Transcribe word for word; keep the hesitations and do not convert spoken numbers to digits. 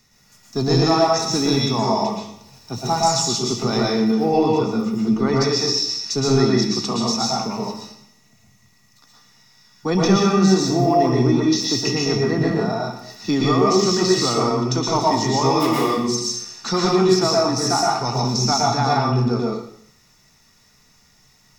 The Ninevites believed God. A fast was proclaimed, and all of them, from the greatest to the least, put on sackcloth. When Jonah's warning reached the king of Nineveh, he rose from his throne, took off his royal robes, covered himself with sackcloth, and sat down in the